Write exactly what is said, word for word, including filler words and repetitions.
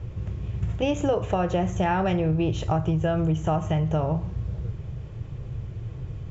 please look for Jasiah when you reach Autism Resource Centre